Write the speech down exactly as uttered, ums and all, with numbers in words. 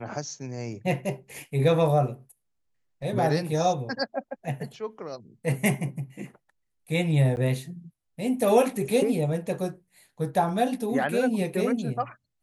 انا حاسس ان هي إجابة غلط. عيب عليك برنس. يابا. شكرا. كينيا يا باشا. انت قلت كينيا، كينيا. ما انت كنت كنت عمال تقول يعني انا كينيا كنت ماشي كينيا. صح.